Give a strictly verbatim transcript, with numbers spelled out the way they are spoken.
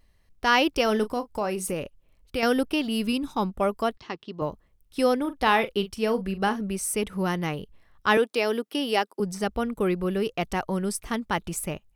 তাই তেওঁলোকক কয় যে তেওঁলোকে লিভ ইন সম্পৰ্কত থাকিব কিয়নো তাৰ এতিয়াও বিবাহ বিচ্ছেদ হোৱা নাই আৰু তেওঁলোকে ইয়াক উদযাপন কৰিবলৈ এটা অনুষ্ঠান পাতিছে।